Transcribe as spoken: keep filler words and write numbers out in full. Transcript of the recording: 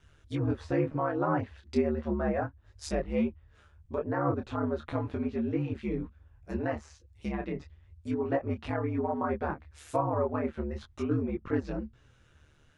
"You have saved my life, dear little Mayor," said he, "but now the time has come for me to leave you, unless," he added, "you will let me carry you on my back far away from this gloomy prison."